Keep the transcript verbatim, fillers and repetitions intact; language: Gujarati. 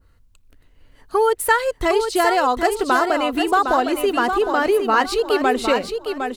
હું ઉત્સાહિત થઈશ જ્યારે ઓગસ્ટમાં મને વીમા પોલિસીમાંથી મારી વાર્ષિકી મળશે.